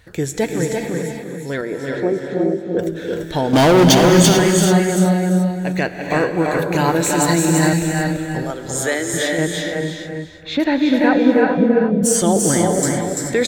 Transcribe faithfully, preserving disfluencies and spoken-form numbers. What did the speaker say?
Is decorated, hilarious, with Palmology. I've got artwork of goddesses hanging up, a lot of Zen shit. Shit, I've even got salt lamps. There's